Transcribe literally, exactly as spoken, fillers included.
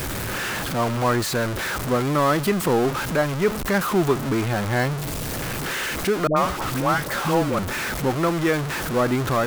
Ông Morrison vẫn nói chính phủ đang giúp các khu vực bị hạn hán. Trước đó, Mark Holman, một nông dân, gọi điện thoại